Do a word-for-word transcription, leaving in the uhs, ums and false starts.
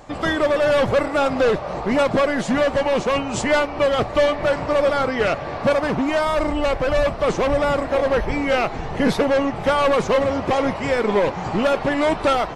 Tiro de Leo Fernández y apareció como sonceando Gastón dentro del área para desviar la pelota sobre el arco de Mejía, que se volcaba sobre el palo izquierdo. La pelota